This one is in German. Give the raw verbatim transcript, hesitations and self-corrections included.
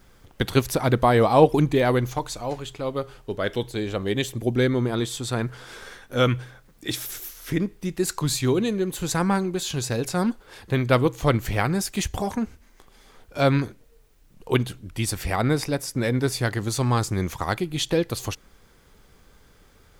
Betrifft Adebayo auch und De'Aaron Fox auch, ich glaube. Wobei dort sehe ich am wenigsten Probleme, um ehrlich zu sein. Ähm, ich finde die Diskussion in dem Zusammenhang ein bisschen seltsam, denn da wird von Fairness gesprochen. Ähm, und diese Fairness letzten Endes ja gewissermaßen in Frage gestellt. Das ver-